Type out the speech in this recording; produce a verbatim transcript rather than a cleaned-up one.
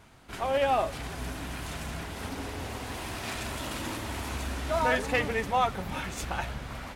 Hurry up! No, he's keeping his microphone safe.